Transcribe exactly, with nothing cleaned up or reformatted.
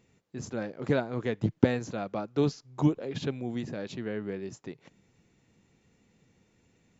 it's like okay lah okay depends lah but those good action movies are actually very realistic